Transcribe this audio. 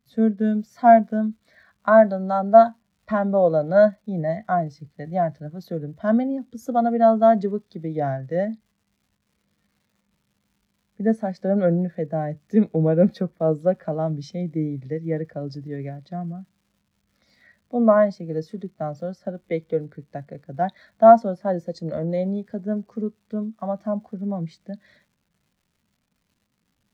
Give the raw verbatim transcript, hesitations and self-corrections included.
sürdüm, sardım. Ardından da pembe olanı yine aynı şekilde diğer tarafa sürdüm. Pembenin yapısı bana biraz daha cıvık gibi geldi. Bir de saçlarımın önünü feda ettim. Umarım çok fazla kalan bir şey değildir. Yarı kalıcı diyor gerçi ama. Bunu da aynı şekilde sürdükten sonra sarıp bekliyorum kırk dakika kadar. Daha sonra sadece saçımın önlerini yıkadım, kuruttum ama tam kurumamıştı.